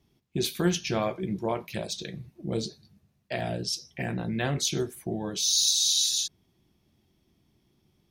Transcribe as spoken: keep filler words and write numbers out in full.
His first job in broadcasting was as an announcer for S